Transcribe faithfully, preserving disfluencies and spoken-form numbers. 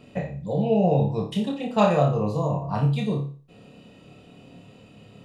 너무 그 핑크핑크하게 만들어서 안 끼도